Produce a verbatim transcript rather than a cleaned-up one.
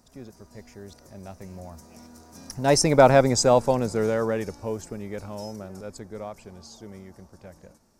Use it for pictures and nothing more. Nice thing about having a cell phone is they're there ready to post when you get home, and that's a good option, assuming you can protect it.